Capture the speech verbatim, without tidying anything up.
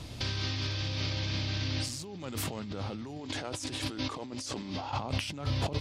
So, meine Freunde, hallo und herzlich willkommen zum Hartschnack-Podcast.